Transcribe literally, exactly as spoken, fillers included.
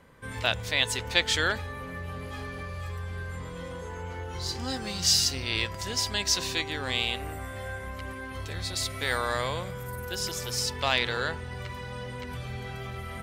that fancy picture. So let me see. This makes a figurine. There's a sparrow. This is the spider.